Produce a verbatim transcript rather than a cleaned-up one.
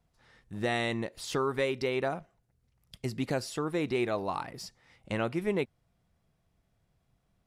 than survey data is because survey data lies. And I'll give you an